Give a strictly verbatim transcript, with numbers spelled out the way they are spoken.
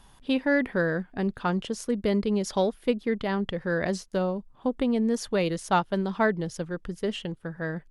He heard her, unconsciously bending his whole figure down to her as though hoping in this way to soften the hardness of her position for her.